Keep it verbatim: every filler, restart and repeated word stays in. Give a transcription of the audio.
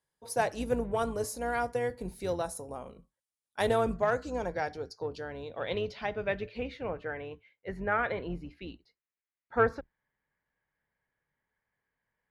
hopes that even one listener out there can feel less alone. I know embarking on a graduate school journey or any type of educational journey is not an easy feat. Personally,